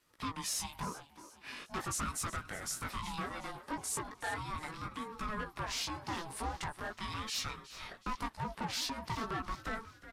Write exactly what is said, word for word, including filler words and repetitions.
Ibisigaw. Nafasan sa batas na hihiyawan ng pagsamtayan ng labing dalawang porsyento ng vote of population at tatlong porsyento ng mamatan.